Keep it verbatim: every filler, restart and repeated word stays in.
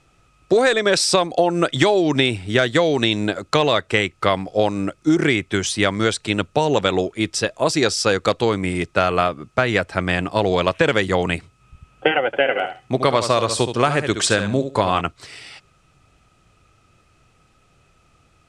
Puhelimessa on Jouni ja Jounin kalakeikka on yritys ja myöskin palvelu itse asiassa, joka toimii täällä Päijät-Hämeen alueella. Terve Jouni. Terve, terve. Mukava, Mukava saada sut lähetykseen mukaan.